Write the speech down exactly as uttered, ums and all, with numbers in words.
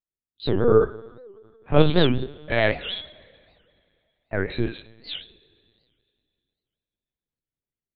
Sir, husband, X, X's.